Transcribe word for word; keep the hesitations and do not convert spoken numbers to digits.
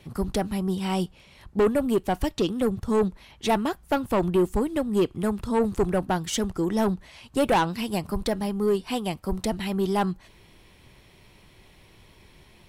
hai nghìn không trăm hai mươi hai, Bộ Nông nghiệp và Phát triển Nông thôn ra mắt Văn phòng Điều phối Nông nghiệp Nông thôn vùng đồng bằng sông Cửu Long giai đoạn hai nghìn không trăm hai mươi đến hai nghìn không trăm hai mươi lăm.